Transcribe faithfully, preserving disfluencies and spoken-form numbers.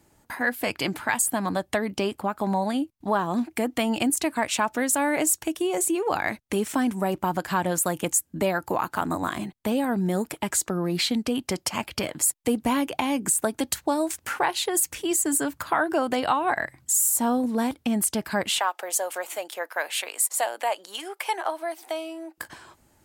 Perfect. Impress them on the third date guacamole? Well, good thing Instacart shoppers are as picky as you are. They find ripe avocados like it's their guac on the line. They are milk expiration date detectives. They bag eggs like the twelve precious pieces of cargo they are. So let Instacart shoppers overthink your groceries so that you can overthink